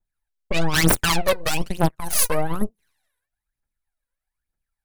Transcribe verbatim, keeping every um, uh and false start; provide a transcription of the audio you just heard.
Mas ainda bem que já passou.